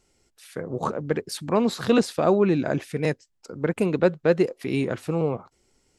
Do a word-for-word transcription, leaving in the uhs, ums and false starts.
في وخ... بر... سوبرانوس خلص في اول الالفينات. بريكنج باد بادئ في ايه ألفين